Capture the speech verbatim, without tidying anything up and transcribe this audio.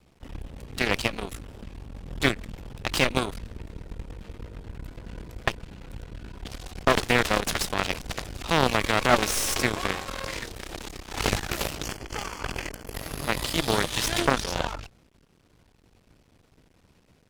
Dude, I can't move. Dude, I can't move. I... Oh, there we go, it's responding. Oh my god, that was stupid. My keyboard just turned off.